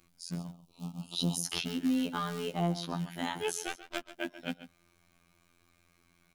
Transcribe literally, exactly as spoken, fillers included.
So, just keep me on the edge like that.